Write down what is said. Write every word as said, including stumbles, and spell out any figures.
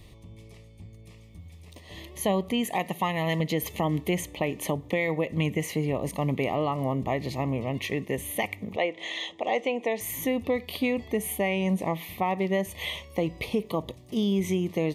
So these are the final images from this plate, so bear with me, this video is going to be a long one by the time we run through this second plate, but I think they're super cute. The sayings are fabulous, they pick up easy, there's